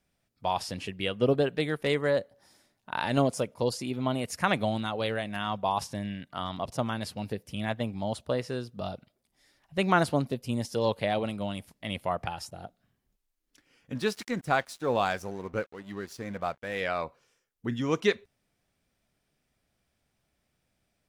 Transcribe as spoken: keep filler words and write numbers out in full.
Boston should be a little bit bigger favorite. I know it's like close to even money. It's kind of going that way right now. Boston um, up to minus one fifteen, I think, most places. But I think minus one fifteen is still okay. I wouldn't go any any far past that. And just to contextualize a little bit what you were saying about Bello, when you look at